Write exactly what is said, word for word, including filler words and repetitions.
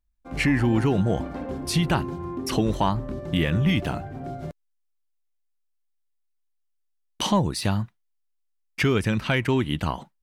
置入肉末、鸡蛋、葱花、盐粒等。泡虾，浙江台州一道